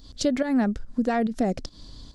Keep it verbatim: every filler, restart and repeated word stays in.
She drank up without effect.